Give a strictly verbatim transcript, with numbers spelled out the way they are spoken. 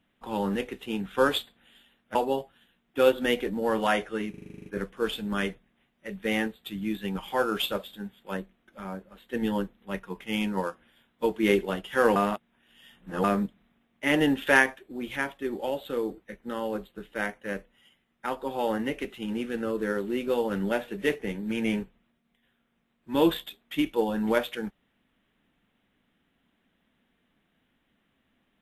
alcohol and nicotine first available does make it more likely that a person might advance to using a harder substance like uh, a stimulant like cocaine or opiate like heroin. Um, and in fact, we have to also acknowledge the fact that alcohol and nicotine, even though they're legal and less addicting, meaning most people in Western